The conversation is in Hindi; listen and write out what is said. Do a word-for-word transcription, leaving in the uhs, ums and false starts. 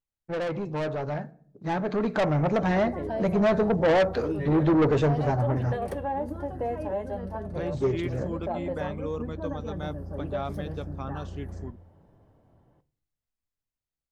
वेराइटीज बहुत ज्यादा है, यहाँ पे थोड़ी कम है, मतलब है लेकिन यार तुमको बहुत दूर दूर लोकेशन पे जाना पड़ेगा। भाई स्ट्रीट फूड की बैंगलोर में तो मतलब मैं पंजाब में जब खाना स्ट्रीट फूड